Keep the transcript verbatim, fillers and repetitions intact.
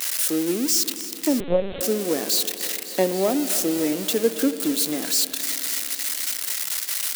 flew east, and one flew west, and one flew into the cuckoo's nest.